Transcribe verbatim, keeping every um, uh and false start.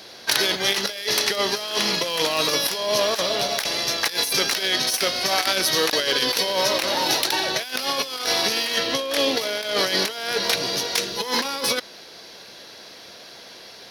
Then we make a rumble on the floor. It's the big surprise we're waiting for. And all the people wearing red for miles